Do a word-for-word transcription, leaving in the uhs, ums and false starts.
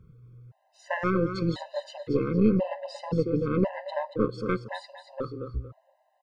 Sono cinquanta anni della missione finale,